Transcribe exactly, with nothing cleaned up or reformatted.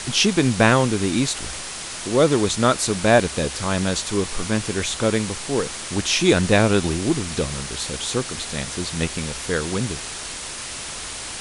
Had she been bound to the eastward? The weather was not so bad at that time as to have prevented her scudding before it, which she undoubtedly would have done under such circumstances, making a fair wind of it.